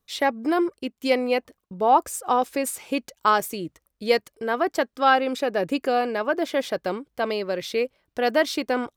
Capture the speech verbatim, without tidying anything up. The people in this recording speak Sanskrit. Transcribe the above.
शब्नम् इत्यन्यत् बाक्स् आफिस् हिट् आसीत्, यत् नवचत्वारिंशदधिक नवदशशतं तमे वर्षे प्रदर्शितम्।